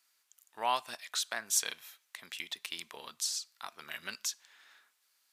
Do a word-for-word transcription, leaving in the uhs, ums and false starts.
rather expensive computer keyboards at the moment.